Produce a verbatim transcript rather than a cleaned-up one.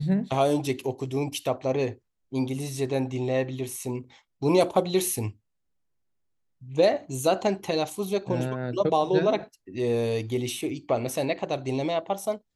Hı. Daha önce okuduğun kitapları İngilizceden dinleyebilirsin. Bunu yapabilirsin. Ve zaten telaffuz ve konuşma Ee, buna çok bağlı güzel. olarak e, gelişiyor İkbal. Mesela ne kadar dinleme yaparsan